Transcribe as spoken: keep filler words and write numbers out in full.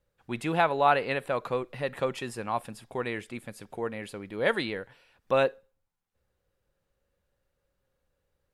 We do have a lot of N F L co- head coaches and offensive coordinators, defensive coordinators that we do every year, but